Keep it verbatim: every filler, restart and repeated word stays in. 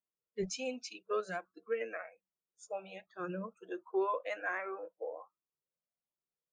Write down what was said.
The T N T blows up the granite, forming a tunnel to the core and iron ore.